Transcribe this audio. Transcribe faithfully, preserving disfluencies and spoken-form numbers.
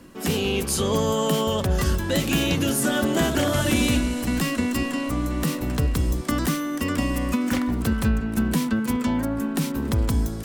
تو بگی دوستم نداری.